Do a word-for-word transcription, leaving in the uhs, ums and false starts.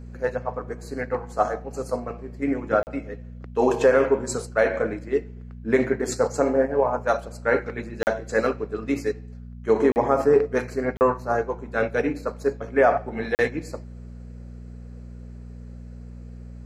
है जहां पर वैक्सीनेटर और सहायकों से संबंधित ही न्यूज आती है, तो उस चैनल को भी सब्सक्राइब कर लीजिए। लिंक डिस्क्रिप्शन में है, वहां से आप सब्सक्राइब कर लीजिए जाके चैनल को जल्दी से, क्योंकि वहां से वैक्सीनेटर और सहायकों की जानकारी सबसे पहले आपको मिल जाएगी। सब